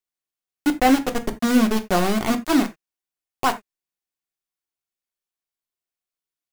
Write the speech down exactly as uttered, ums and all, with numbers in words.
The benefit of the community growing and coming. What?